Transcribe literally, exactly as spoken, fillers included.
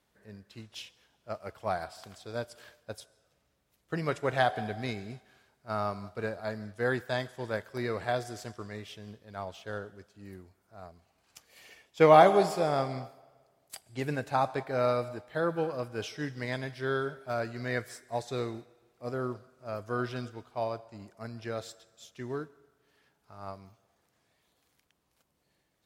and teach a, a class. And so that's that's pretty much what happened to me. Um, but I'm very thankful that Cleo has this information, and I'll share it with you. Um, so I was um, given the topic of the parable of the shrewd manager. Uh, you may have also, other uh, versions will call it the unjust steward. Um,